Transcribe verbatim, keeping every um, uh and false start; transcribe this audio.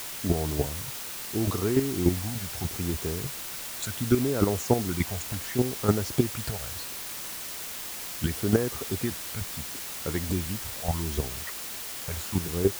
ou en noir, au gré et au goût du propriétaire, ce qui donnait à l'ensemble des constructions un aspect pittoresque. Les fenêtres étaient petites, avec des vitres en losange. Elles s'ouvraient